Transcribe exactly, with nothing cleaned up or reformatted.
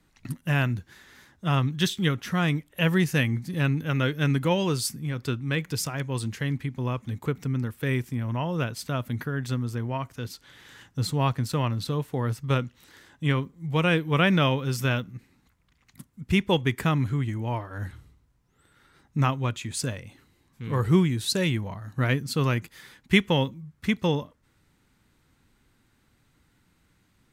and um, just, you know, trying everything. And, and the, and the goal is, you know, to make disciples and train people up and equip them in their faith, you know, and all of that stuff, encourage them as they walk this, this walk and so on and so forth. But, you know, what I, what I know is that people become who you are, not what you say, hmm. or who you say you are. Right. So like people, people,